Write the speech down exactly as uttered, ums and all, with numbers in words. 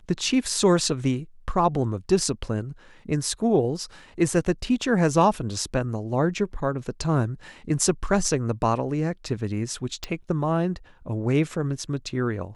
The chief source of the problem of discipline in schools is that the teacher has often to spend the larger part of the time in suppressing the bodily activities which take the mind away from its material.